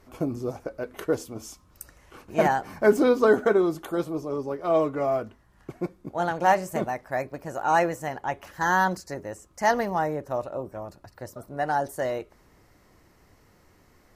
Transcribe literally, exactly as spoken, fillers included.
happens uh, at Christmas. Yeah. As soon as I read it was Christmas, I was like, oh, God. Well, I'm glad you said that, Craig, because I was saying, I can't do this. Tell me why you thought, oh, God, at Christmas. And then I'll say,